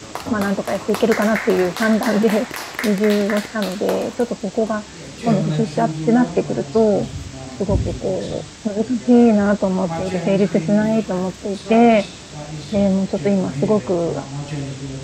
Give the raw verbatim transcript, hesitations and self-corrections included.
まあ、なんとかやっていけるかなっていう判断で移住をしたので、ちょっとそこが今度出社ってなってくるとすごくこう難しいなと思っていて、成立しないと思っていて、でもうちょっと今すごく